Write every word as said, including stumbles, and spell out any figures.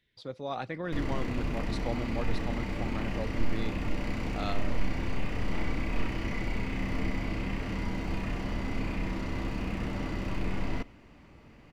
Smith a lot. I think we're gonna do one of them with Marcus Coleman. Marcus Coleman, former N F L Q B. Uh,